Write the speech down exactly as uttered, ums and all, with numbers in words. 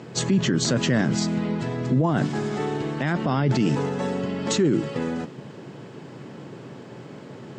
Features such as one. App I D. two.